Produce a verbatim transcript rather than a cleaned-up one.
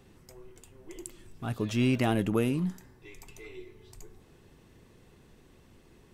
Michael G down to Dwayne.